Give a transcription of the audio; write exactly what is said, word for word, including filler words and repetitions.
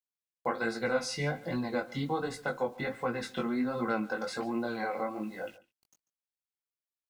Por desgracia, el negativo de esta copia fue destruido durante la Segunda Guerra Mundial.